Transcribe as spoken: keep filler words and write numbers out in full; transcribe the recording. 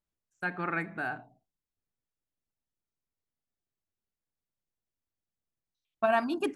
Está correcta. Para mí que